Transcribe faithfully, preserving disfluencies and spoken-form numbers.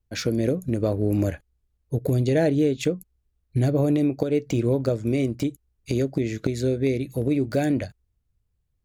amashomero nibahuumura. Okwongyera ahari ekyo nabaho n'emikoro etiirweho gavumenti ey'okwijuka izooba eri obu Uganda